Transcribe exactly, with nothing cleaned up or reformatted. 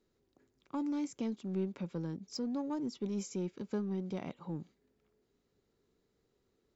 online scams remain prevalent so no one is really safe even when they're at home